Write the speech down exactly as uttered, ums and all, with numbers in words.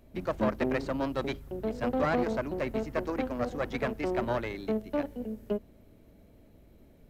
Picoforte presso Mondovì. Il santuario saluta i visitatori con la sua gigantesca mole ellittica.